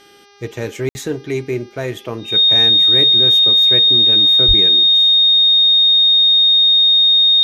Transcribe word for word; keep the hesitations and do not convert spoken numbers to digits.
It has recently been placed on Japan's Red List of threatened amphibians.